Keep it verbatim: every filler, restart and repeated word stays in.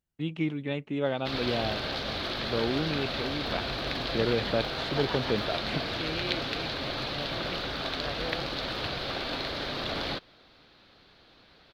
Vi que United iba ganando ya dos uno y dije, upa, debe estar súper contenta. Sí, sí, sí.